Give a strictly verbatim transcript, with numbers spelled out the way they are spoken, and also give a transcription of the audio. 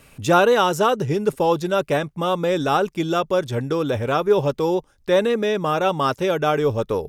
જ્યારે આઝાદ હિંદ ફૌજના કેમ્પમાં મેં લાલ કિલ્લા પર ઝંડો લહેરાવ્યો હતો તેને મેં મારા માથે અડાડ્યો હતો.